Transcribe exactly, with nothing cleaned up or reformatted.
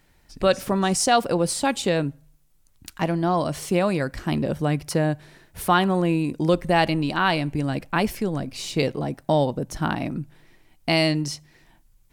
But for myself, it was such a, I don't know, a failure kind of, like to finally look that in the eye and be like, I feel like shit like all the time. And